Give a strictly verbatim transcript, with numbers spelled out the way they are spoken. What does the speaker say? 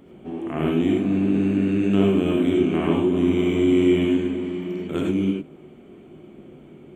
عن النبأ العظيم.